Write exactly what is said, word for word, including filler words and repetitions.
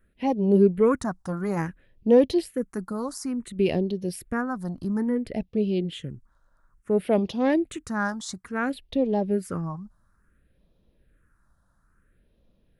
Haddon, who brought up the rear, noticed that the girl seemed to be under the spell of an imminent apprehension, for from time to time she clasped her lover's arm